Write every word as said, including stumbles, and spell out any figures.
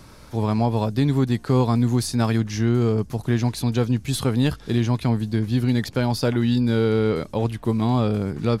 pour vraiment avoir des nouveaux décors, un nouveau scénario de jeu, euh, pour que les gens qui sont déjà venus puissent revenir et les gens qui ont envie de vivre une expérience Halloween euh, hors du commun, euh, là